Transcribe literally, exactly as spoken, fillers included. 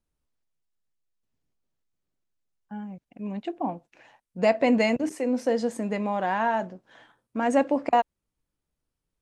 Ai, é muito bom. Dependendo se não seja assim demorado, mas é porque